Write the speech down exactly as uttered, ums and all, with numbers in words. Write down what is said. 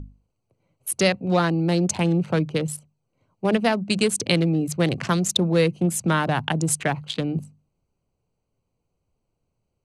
Step one, maintain focus. One of our biggest enemies when it comes to working smarter are distractions.